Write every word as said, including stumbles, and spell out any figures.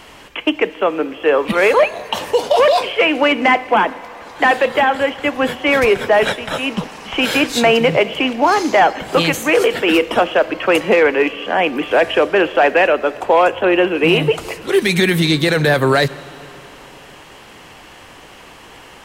tickets on themselves, really? What did she win that one? No, but Dale, it was serious, though. She did she did mean it, and she won, Dale. Look, yes. It'd really be a toss-up between her and Usain, Miss Actually, I better say that on the quiet so he doesn't hear me. Would it be good if you could get him to have a race